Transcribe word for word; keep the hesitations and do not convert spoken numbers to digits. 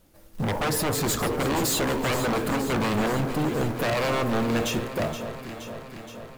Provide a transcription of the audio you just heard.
Ma questo si scoprì solo quando le truppe dei Monti entrarono nella città.